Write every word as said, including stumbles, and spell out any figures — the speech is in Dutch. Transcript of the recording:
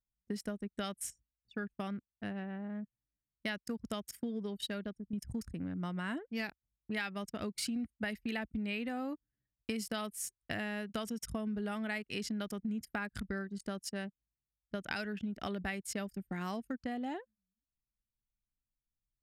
Dus dat ik dat soort van, uh, ja, toch dat voelde of zo, dat het niet goed ging met mama. Ja. Ja, wat we ook zien bij Villa Pinedo, is dat, uh, dat het gewoon belangrijk is en dat dat niet vaak gebeurt. Dus dat ze, dat ouders niet allebei hetzelfde verhaal vertellen.